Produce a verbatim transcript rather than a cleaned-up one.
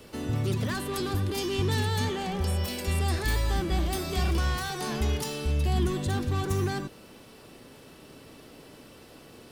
Mientras unos criminales se jactan de gente armada que luchan por una